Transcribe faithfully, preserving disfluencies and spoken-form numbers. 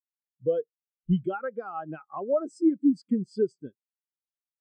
But he got a guy. Now, I want to see if he's consistent.